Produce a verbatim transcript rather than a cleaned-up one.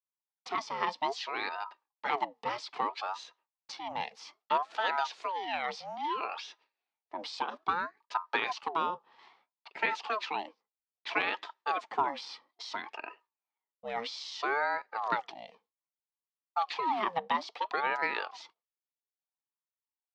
Tessa has been screwed up by the best coaches, teammates, and families for years and years. From softball to basketball, cross country, track, and of course, soccer. We are so lucky. We truly have the best people in our lives.